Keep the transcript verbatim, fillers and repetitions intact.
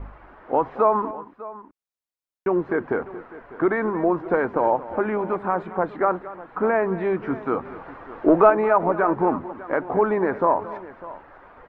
어썸 종 세트, 그린 몬스터에서 헐리우드 사십팔 시간 클렌즈 주스, 오가니아 화장품 에콜린에서